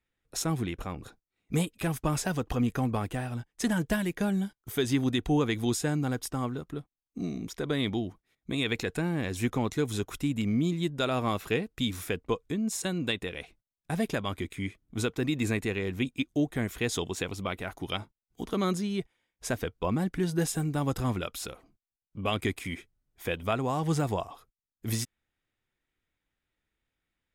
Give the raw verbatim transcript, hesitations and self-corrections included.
sans vous les prendre. Mais quand vous pensez à votre premier compte bancaire, tu sais, dans le temps à l'école, là, vous faisiez vos dépôts avec vos scènes dans la petite enveloppe. Là. Hum, c'était bien beau. Mais avec le temps, ce vieux compte-là vous a coûté des milliers de dollars en frais, puis vous ne faites pas une scène d'intérêt. Avec la Banque Q, vous obtenez des intérêts élevés et aucun frais sur vos services bancaires courants. Autrement dit, ça fait pas mal plus de scènes dans votre enveloppe, ça. Banque Q, faites valoir vos avoirs. Visitez